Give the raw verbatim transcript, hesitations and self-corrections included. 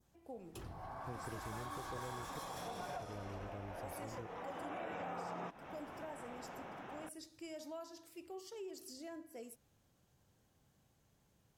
Cum? El crecimiento económico por la liberalização. Ou seja, continua, quando trazem este tipo de coisas, que as lojas que ficam cheias de gente, é isso.